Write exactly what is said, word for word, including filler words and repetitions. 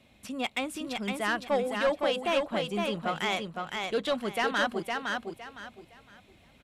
青年安心成家购屋优惠贷款精进方案，由政府加码补加码补加码补加码。